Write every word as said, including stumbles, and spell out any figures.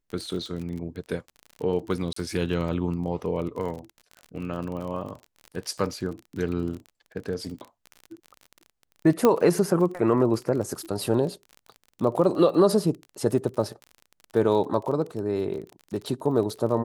pues eso en ningún G T A. O pues no sé si haya algún modo o, al- o una nueva expansión del G T A cinco. De hecho, eso es algo que no me gusta, las expansiones. Me acuerdo, no, no sé si, si a ti te pase, pero me acuerdo que de, de chico me gustaba